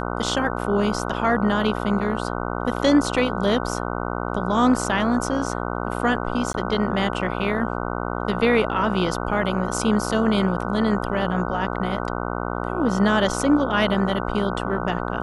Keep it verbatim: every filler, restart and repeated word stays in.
The sharp voice, the hard, knotty fingers, the thin, straight lips, the long silences, the front piece that didn't match her hair, the very obvious parting that seemed sewn in with linen thread on black net. There was not a single item that appealed to Rebecca.